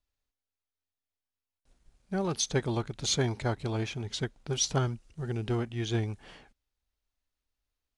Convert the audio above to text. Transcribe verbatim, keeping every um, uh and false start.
Now let's take a look at the same calculation, except this time we're going to do it using